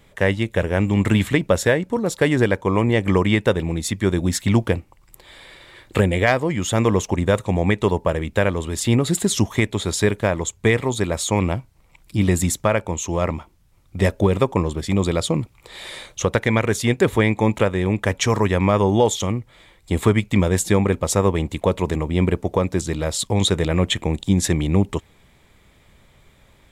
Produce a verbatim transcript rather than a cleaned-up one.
calle cargando un rifle y pasé ahí por las calles de la colonia Glorieta del municipio de Huixquilucan. Renegado y usando la oscuridad como método para evitar a los vecinos, este sujeto se acerca a los perros de la zona y les dispara con su arma, de acuerdo con los vecinos de la zona. Su ataque más reciente fue en contra de un cachorro llamado Lawson, quien fue víctima de este hombre el pasado veinticuatro de noviembre, poco antes de las once de la noche con quince minutos.